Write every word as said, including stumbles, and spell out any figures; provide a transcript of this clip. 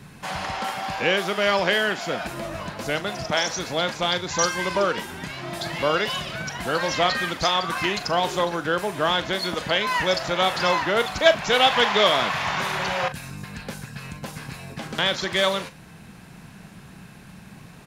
Isabel Harrison. Simmons passes left side of the circle to Burdick. Burdick dribbles up to the top of the key, crossover dribble, drives into the paint, flips it up, no good, tips it up and good. Massagell